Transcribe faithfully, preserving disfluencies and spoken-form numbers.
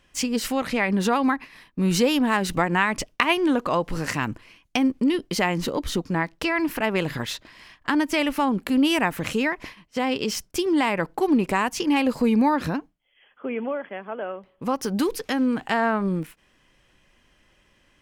Zie is vorig jaar in de zomer Museumhuis Barnaert eindelijk opengegaan. En nu zijn ze op zoek naar kernvrijwilligers. Aan de telefoon Cunera Vergeer. Zij is teamleider communicatie. Een hele goede morgen. Goedemorgen, hallo. Wat doet een um,